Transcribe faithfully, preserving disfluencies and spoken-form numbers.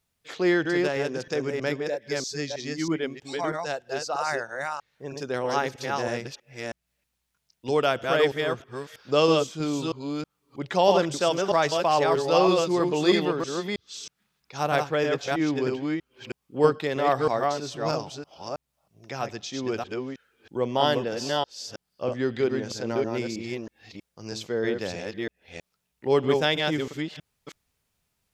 clear today and that they would make that decision. You would impart that desire into their life today. Lord, I pray for those who would call themselves Christ followers, those who are believers. God, I pray that you would work in our hearts as well. God, that you would remind us of your goodness and our need on this very day. Lord, we thank you